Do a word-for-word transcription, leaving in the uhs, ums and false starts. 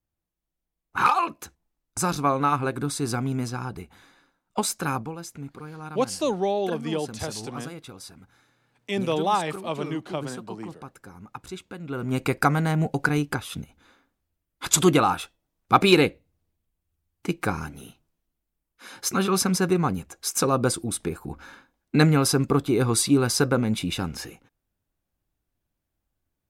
Halt! Zařval náhle kdosi za mými zády. Ostrá bolest mi projela ramena. What's the role of the Old Testament in the life of a New Covenant believer? A přišpendlil mě ke kamennému okraji kašny. A co tu děláš? Papíry! Tykání. Snažil jsem se vymanit, zcela bez úspěchu. Neměl jsem proti jeho síle sebe menší šanci.